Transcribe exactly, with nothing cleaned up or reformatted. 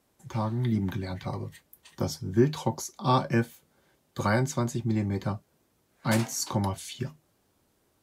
Tagen lieben gelernt habe. Das Viltrox A F dreiundzwanzig Millimeter eins Komma vier.